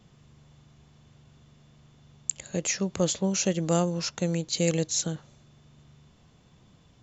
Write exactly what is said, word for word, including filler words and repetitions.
хочу послушать бабушка метелица